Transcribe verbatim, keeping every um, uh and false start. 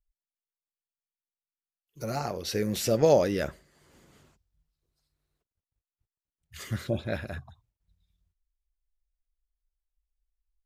Bravo, sei un Savoia.